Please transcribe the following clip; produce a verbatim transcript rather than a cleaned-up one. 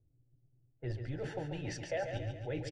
His beautiful niece, Kathy, waits